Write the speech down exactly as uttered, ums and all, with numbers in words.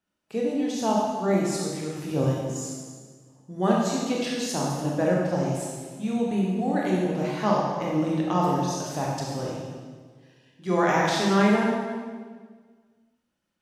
Giving yourself grace with your feelings. Once you get yourself in a better place, you will be more able to help and lead others effectively. Your action item?